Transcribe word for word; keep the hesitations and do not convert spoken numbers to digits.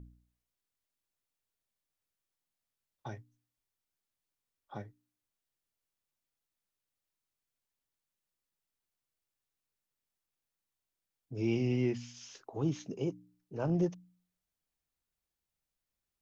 はい。はい。ええ、すごいですね。え、なんで、